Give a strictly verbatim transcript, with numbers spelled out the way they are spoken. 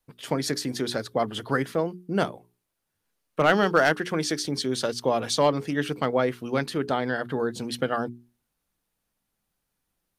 twenty sixteen Suicide Squad was a great film? No. But I remember after twenty sixteen Suicide Squad, I saw it in theaters with my wife. We went to a diner afterwards, and we spent our